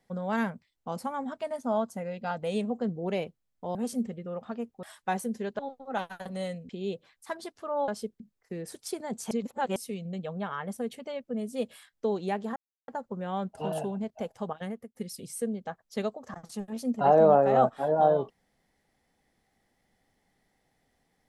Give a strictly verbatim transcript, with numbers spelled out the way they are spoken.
번호랑 어, 성함 확인해서 저희가 내일 혹은 모레 어, 회신 드리도록 하겠고 말씀드렸다라는 비 삼십 퍼센트 그 수치는 제가 수 있는 역량 안에서의 최대일 뿐이지 또 이야기하다 보면 더 아유, 좋은 혜택, 더 많은 혜택 드릴 수 있습니다. 제가 꼭 다시 회신 드릴 아유, 아유, 테니까요. 아유, 아유, 어,